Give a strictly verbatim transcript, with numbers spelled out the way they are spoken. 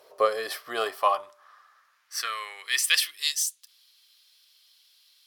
but it's really fun. So it's this it's